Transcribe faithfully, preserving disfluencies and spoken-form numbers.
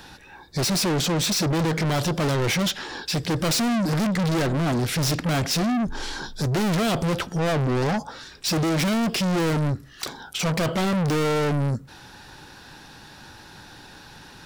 Et ça, c'est, ça aussi, c'est bien documenté par la recherche, c'est que les personnes régulièrement, les physiquement actives, déjà après trois mois, c'est des gens qui euh, sont capables de